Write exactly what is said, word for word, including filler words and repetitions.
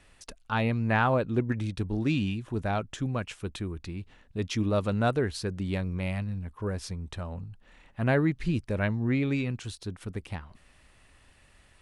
I am now at liberty to believe, without too much fatuity, that you love another," said the young man in a caressing tone, "and I repeat that I'm really interested for the Count."